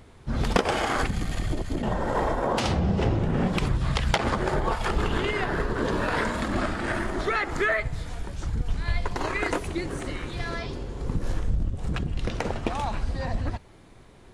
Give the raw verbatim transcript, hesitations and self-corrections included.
Dread bitch! Look at his skid steak.